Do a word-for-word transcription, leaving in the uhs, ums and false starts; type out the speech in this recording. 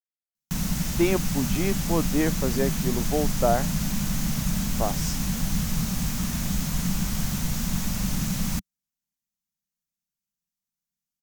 tempo de poder fazer aquilo voltar, faça.